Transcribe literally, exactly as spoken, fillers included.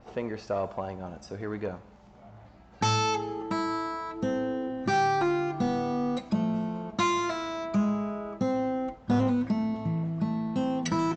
fingerstyle playing on it. So here we go.